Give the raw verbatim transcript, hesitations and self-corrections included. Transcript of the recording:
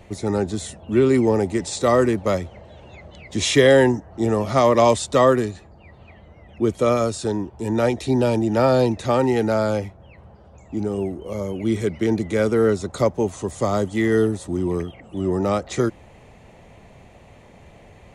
And I just really want to get started by just sharing, you know, how it all started with us. And in nineteen ninety-nine, Tanya and I, you know, uh, we had been together as a couple for five years. We were, we were not church.